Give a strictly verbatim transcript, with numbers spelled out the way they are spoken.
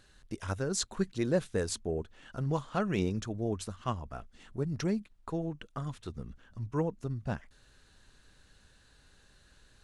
The others quickly left their sport and were hurrying towards the harbour when Drake called after them and brought them back.